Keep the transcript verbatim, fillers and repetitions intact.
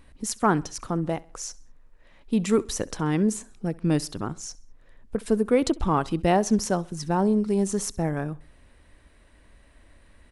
His front is convex. He droops at times, like most of us, but for the greater part he bears himself as valiantly as a sparrow.